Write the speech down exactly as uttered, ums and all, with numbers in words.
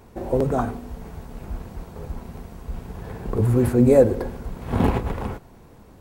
all the time. But if we forget it,